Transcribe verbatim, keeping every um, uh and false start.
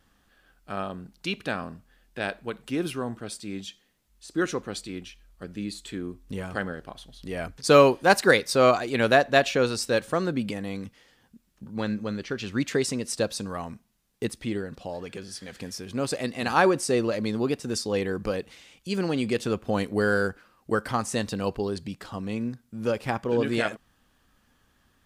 um, deep down that what gives Rome prestige, spiritual prestige, are these two yeah. primary apostles. Yeah. So that's great. So, you know, that, that shows us that from the beginning, when, when the church is retracing its steps in Rome, it's Peter and Paul that gives it significance. There's no, and, and I would say, I mean, we'll get to this later, but even when you get to the point where, where Constantinople is becoming the capital the of the, cap-